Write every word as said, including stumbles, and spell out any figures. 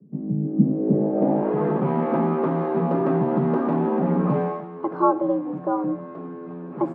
I can't believe he's gone.